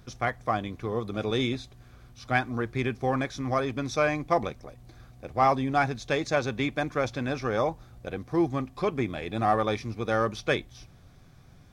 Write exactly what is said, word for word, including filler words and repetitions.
his fact-finding tour of the Middle East, Scranton repeated for Nixon what he's been saying publicly, that while the United States has a deep interest in Israel, that improvement could be made in our relations with Arab states.